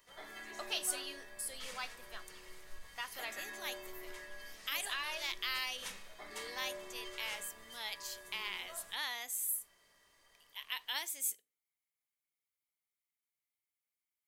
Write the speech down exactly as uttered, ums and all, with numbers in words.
Okay, so you so you like the film. That's what I, I did like the film. I don't I, know that I liked it as much as Us. I, Us is